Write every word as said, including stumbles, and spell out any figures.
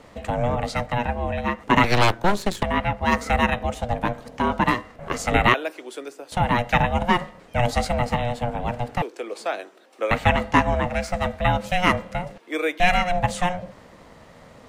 nuevo presidente de la República, para que la concesionaria pueda acceder a recursos del Banco Estado para acelerar la ejecución de estas obras. Hay que recordar, yo no sé si es necesario que se lo recuerde a usted. Ustedes lo saben. La región está con una crisis de empleo gigante y requiere de inversión